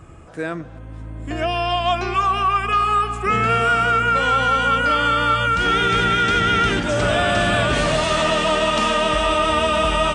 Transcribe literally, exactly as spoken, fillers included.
them. E allora